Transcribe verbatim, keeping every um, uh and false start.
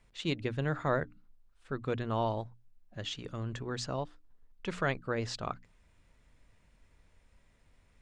She had given her heart, for good and all, as she owned to herself, to Frank Greystock.